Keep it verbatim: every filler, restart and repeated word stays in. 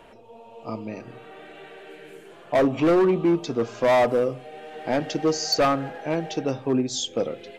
Amen. All glory be to the Father, and to the Son, and to the Holy Spirit,